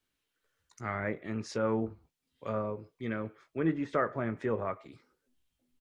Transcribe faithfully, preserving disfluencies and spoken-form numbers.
All right. And so, uh, you know, when did you start playing field hockey?